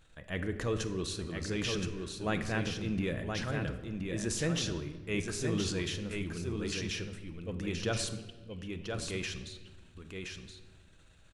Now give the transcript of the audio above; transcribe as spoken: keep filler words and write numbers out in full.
Agricultural civilization, Agricultural like that of India and like China, India is essentially China, a civilization of human relationship, of the adjustment of the adjustifications, obligations.